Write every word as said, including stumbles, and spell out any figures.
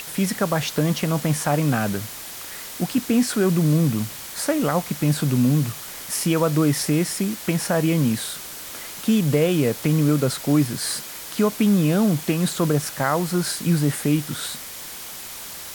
física bastante é não pensar em nada. O que penso eu do mundo? Sei lá o que penso do mundo. Se eu adoecesse, pensaria nisso. Que ideia tenho eu das coisas? Que opinião tenho sobre as causas e os efeitos?